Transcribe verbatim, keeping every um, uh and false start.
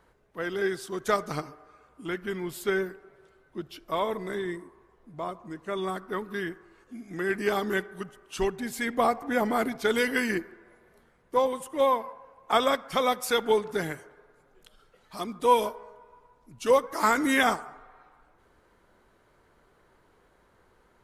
पहले ही सोचा था, लेकिन उससे कुछ और नई बात निकलना, क्योंकि मीडिया में कुछ छोटी सी बात भी हमारी चले गई तो उसको अलग थलग से बोलते हैं। हम तो जो कहानियां